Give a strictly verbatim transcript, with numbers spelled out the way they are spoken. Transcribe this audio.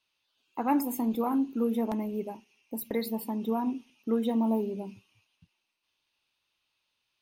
Abans de Sant Joan, pluja beneïda; després de Sant Joan, pluja maleïda.